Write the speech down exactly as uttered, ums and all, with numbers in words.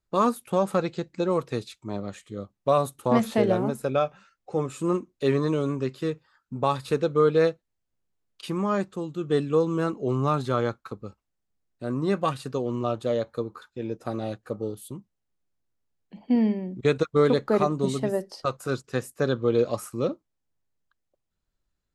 bazı tuhaf hareketleri ortaya çıkmaya başlıyor. Bazı tuhaf şeyler. Mesela. Mesela komşunun evinin önündeki bahçede böyle kime ait olduğu belli olmayan onlarca ayakkabı. Yani niye bahçede onlarca ayakkabı, kırk elli tane ayakkabı olsun? Hmm. Ya da böyle Çok kan garipmiş, dolu bir evet. satır testere böyle asılı.